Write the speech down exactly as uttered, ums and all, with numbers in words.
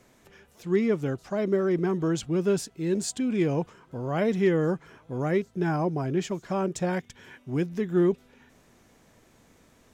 Three of their primary members with us in studio right here, right now. My initial contact with the group